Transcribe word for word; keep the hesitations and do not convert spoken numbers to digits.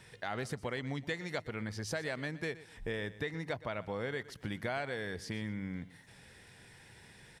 a veces por ahí muy técnicas, pero necesariamente eh, técnicas para poder explicar eh, sin...